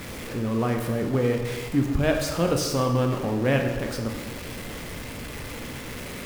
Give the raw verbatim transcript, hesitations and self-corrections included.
in your life, right, where you've perhaps heard a sermon or read a text in the